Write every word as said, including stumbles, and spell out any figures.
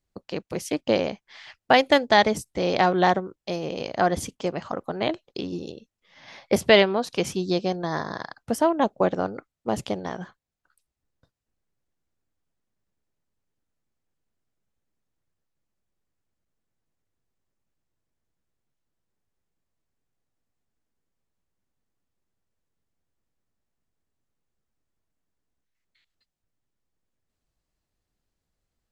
que pues sí que va a intentar este hablar eh, ahora sí que mejor con él y esperemos que sí lleguen a pues a un acuerdo, ¿no? Más que nada.